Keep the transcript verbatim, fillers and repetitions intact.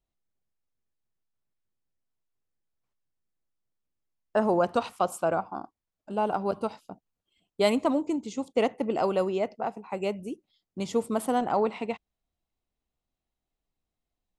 هو تحفة الصراحة. لا لا، هو تحفة. يعني انت ممكن تشوف ترتب الأولويات بقى في الحاجات دي. نشوف مثلا أول حاجة.